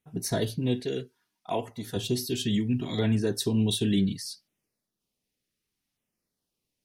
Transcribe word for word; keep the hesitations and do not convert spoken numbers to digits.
bezeichnete auch die faschistische Jugendorganisation Mussolinis.